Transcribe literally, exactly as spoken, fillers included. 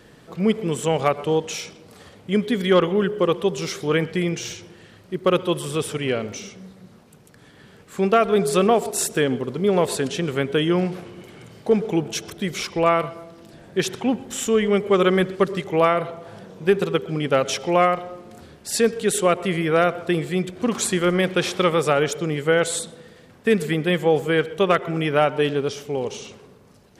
que muito nos honra a todos e um motivo de orgulho para todos os florentinos e para todos os açorianos. Fundado em dezanove de setembro de mil novecentos e noventa e um, como clube desportivo escolar, este clube possui um enquadramento particular dentro da comunidade escolar, sendo que a sua atividade tem vindo progressivamente a extravasar este universo, tendo vindo a envolver toda a comunidade da Ilha das Flores.